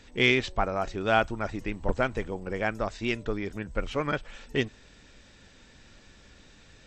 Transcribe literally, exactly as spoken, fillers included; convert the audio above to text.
Es para la ciudad una cita importante, congregando a ciento diez mil personas en